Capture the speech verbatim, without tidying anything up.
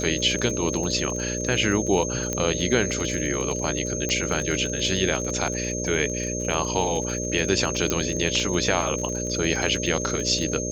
可以吃更多的东西嘛。但是如果呃一个人出去旅游的话，你可能吃饭就只能吃一两个菜，对，然后别的想吃的东西你也吃不下了嘛，所以还是比较可惜的。